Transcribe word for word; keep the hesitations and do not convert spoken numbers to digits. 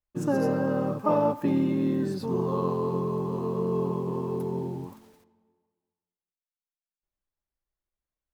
The poppies blow.